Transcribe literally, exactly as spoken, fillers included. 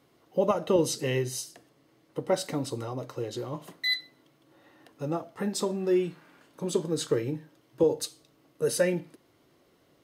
What that does is, if I press cancel now, that clears it off. Then that prints on the, comes up on the screen, but the same